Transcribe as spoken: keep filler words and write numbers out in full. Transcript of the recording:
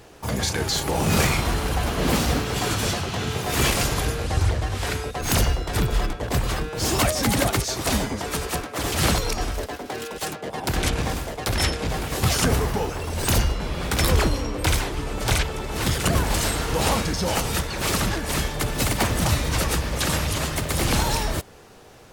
Instead spawn me. Slice and dice. Silver bullet. The hunt is on.